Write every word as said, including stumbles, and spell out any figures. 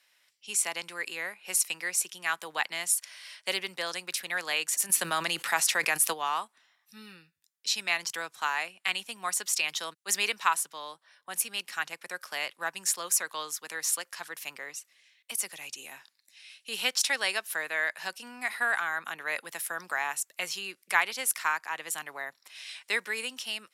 he said into her ear, his fingers seeking out the wetness that had been building between her legs since the moment he pressed her against the wall. Hmm, she managed to reply. Anything more substantial was made impossible once he made contact with her clit, rubbing slow circles with her slick-covered fingers. It's a good idea. He hitched her leg up further, hooking her arm under it with a firm grasp as he guided his cock out of his underwear. Their breathing came